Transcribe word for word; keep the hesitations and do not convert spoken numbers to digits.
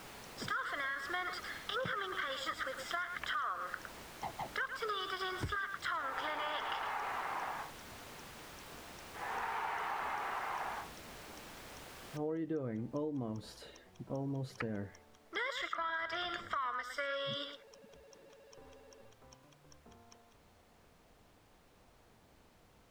Staff announcement. Incoming patients with slack tongue. Doctor needed in slack tongue clinic. How are you doing? Almost. Almost there. Nurse required in pharmacy.